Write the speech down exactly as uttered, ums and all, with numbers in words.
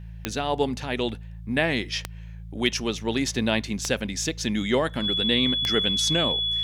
his album titled Neige, which was released in nineteen seventy-six in New York under the name Driven Snow.